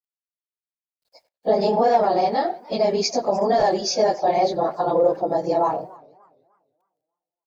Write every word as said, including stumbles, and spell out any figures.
La llengua de balena era vista com una delícia de Quaresma a l'Europa medieval.